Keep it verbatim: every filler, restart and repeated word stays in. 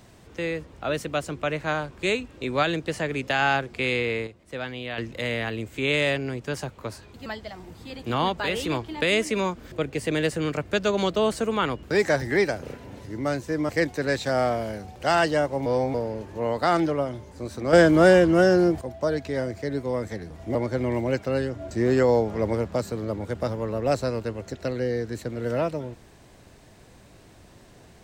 A veces pasan parejas gay, igual empieza a gritar que se van a ir al, eh, al infierno y todas esas cosas. ¿Y qué mal de las mujeres? No, pésimo, pésimo, porque se merecen un respeto como todo ser humano. Ricas, gritan. Y más encima gente le echa talla, como, como provocándola. Entonces no es, no es, no es, compadre, que angélico o angélico. La mujer no lo molesta a ellos. Si ellos, la mujer pasa, la mujer pasa por la plaza, no tengo por qué estarle diciéndole barato.